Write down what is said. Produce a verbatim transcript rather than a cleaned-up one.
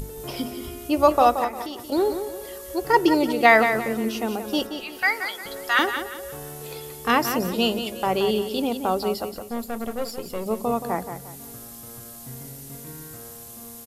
E vou colocar aqui um, um cabinho de garfo que a gente chama aqui de fermento, tá? Assim, gente, parei aqui, né? Pausei só pra mostrar pra vocês. Aí eu vou colocar